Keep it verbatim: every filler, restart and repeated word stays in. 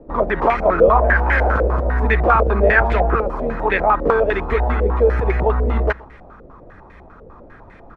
Quand débarque dans l'ordre, c'est des partenaires, j'en place une pour les rappeurs et les gothiques, et que c'est les gros types.